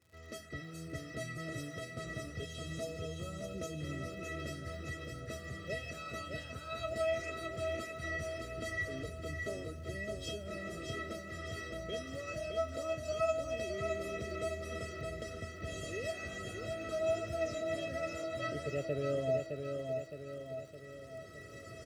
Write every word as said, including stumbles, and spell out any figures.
Ya te veo, ya te veo, ya te veo, ya te veo.